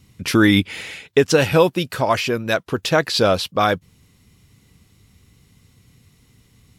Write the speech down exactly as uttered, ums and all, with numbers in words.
tree. It's a healthy caution that protects us by